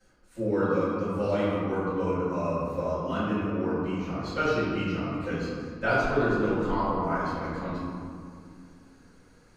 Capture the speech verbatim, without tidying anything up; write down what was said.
for the, the volume and workload of uh, London or Bijan, especially Bijan, because that's where there's no compromise when it comes